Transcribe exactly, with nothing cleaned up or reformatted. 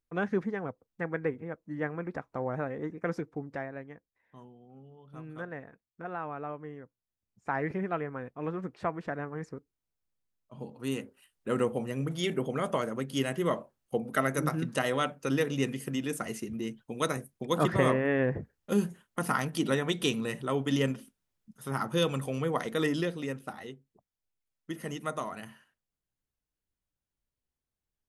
ตอนนั้นคือพี่ยังแบบยังเป็นเด็กที่แบบยังไม่รู้จักโตเท่าไหร่เอ้ยก็รู้สึกภูมิใจอะไรเงี้ยโอ้คอืรับครับมนั่นแหละแล้วเราอ่ะเรามีแบบสายวิทย์ที่เราเรียนมาเนี่ยเรารู้สึกชอบวิชานั้นมากที่สุดโอ้โหพี่เดี๋ยวเดี๋ยวผมยังเมื่อกี้เดี๋ยวผมเล่าต่อจากเมื่อกี้นะที่แบบผมกำลังจะอือฮึตัดสินใจว่าจะเลือกเรียนวิทย์คณิตหรือสายศิลป์ดีผมก็ตัดผมก็โอเคคิดว่าแบบเออภาษาอังกฤษเรายังไม่เก่งเลยเราไปเรียนสถาเพิ่มมันคงไม่ไหวก็เลยเลือกเรียนสายวิทย์คณิตมาต่อเนี่ย